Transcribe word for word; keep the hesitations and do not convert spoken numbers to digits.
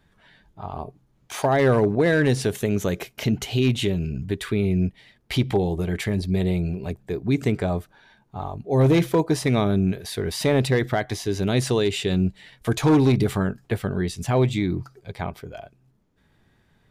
uh, prior awareness of things like contagion between people that are transmitting, like that we think of? Um, or are they focusing on sort of sanitary practices and isolation for totally different different reasons? How would you account for that?